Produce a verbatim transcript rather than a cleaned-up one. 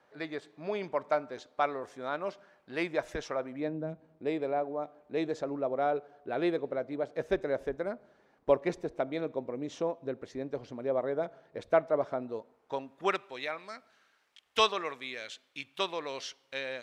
leyes muy importantes para los ciudadanos, ley de acceso a la vivienda, ley del agua, ley de salud laboral, la ley de cooperativas, etcétera, etcétera, porque este es también el compromiso del presidente José María Barreda, estar trabajando con cuerpo y alma todos los días y todos los eh,